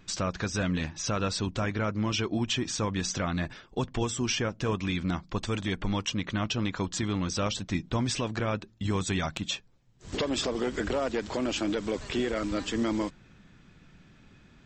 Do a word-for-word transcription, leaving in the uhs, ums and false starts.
ostatka zemlje. Sada se u taj grad može ući sa obje strane, od Posušja te od Livna, potvrdio je pomoćnik načelnika u civilnoj zaštiti Tomislavgrad Jozo Jakić. Tomislavgrad je konačno deblokiran, znači imamo